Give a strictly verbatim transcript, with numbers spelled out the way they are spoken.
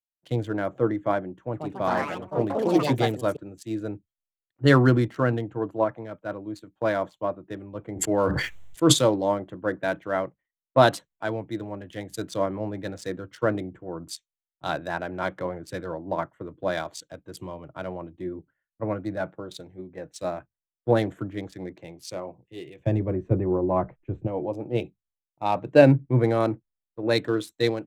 Kings are now thirty-five and twenty-five, and with only twenty-two games left in the season, they're really trending towards locking up that elusive playoff spot that they've been looking for for so long to break that drought. But I won't be the one to jinx it, so I'm only going to say they're trending towards uh, that. I'm not going to say they're a lock for the playoffs at this moment. I don't want to do. I don't want to be that person who gets uh, blamed for jinxing the Kings. So i- if anybody said they were a lock, just know it wasn't me. Uh, but then moving on, the Lakers they went